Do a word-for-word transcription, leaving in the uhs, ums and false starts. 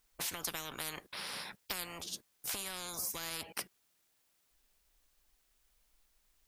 professional development and feels like